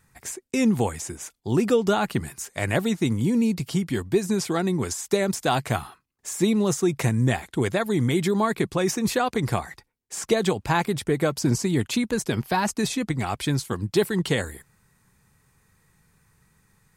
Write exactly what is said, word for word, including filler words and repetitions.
invoices, legal documents, and everything you need to keep your business running with Stamps dot com. Seamlessly connect with every major marketplace and shopping cart. Schedule package pickups and see your cheapest and fastest shipping options from different carriers.